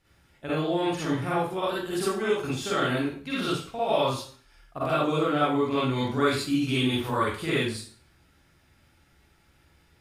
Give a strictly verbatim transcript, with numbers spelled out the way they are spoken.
and our long-term health, well, it's a real concern, and it gives us pause about whether or not we're going to embrace e-gaming for our kids.